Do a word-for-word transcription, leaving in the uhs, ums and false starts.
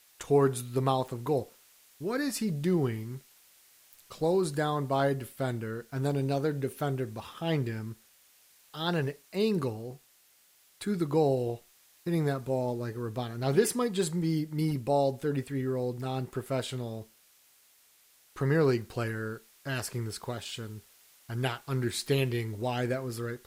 towards the mouth of goal. What is he doing closed down by a defender and then another defender behind him on an angle to the goal, hitting that ball like a Rabona? Now, this might just be me, bald, thirty-three-year-old, non-professional Premier League player asking this question and not understanding why that was the right